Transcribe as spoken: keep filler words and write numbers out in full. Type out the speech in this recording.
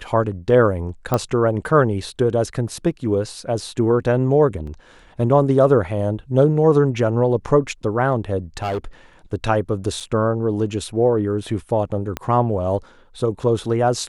dark-hearted daring, Custer and Kearny stood as conspicuous as Stuart and Morgan, and on the other hand, no Northern general approached the Roundhead type, the type of the stern religious warriors who fought under Cromwell, so closely as